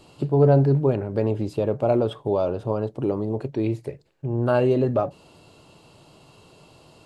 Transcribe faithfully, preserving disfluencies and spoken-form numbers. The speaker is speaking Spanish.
Equipo grande es bueno, beneficiario para los jugadores jóvenes por lo mismo que tú dijiste. Nadie les va